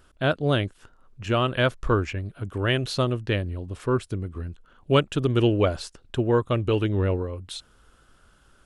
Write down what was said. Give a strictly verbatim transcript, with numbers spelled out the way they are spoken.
At length, John F. Pershing, a grandson of Daniel, the first immigrant, went to the Middle West to work on building railroads.